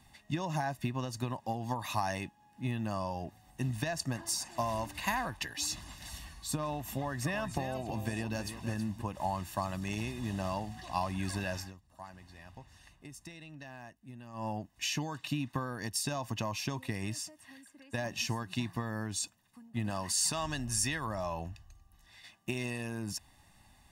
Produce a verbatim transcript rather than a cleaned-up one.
you'll have people that's going to overhype, you know, investments of characters. So, for example, for example, a video that's been put on front of me, you know, I'll use it as the prime example. It's stating that, you know, Shorekeeper itself, which I'll showcase, that Shorekeeper's, you know, summon zero is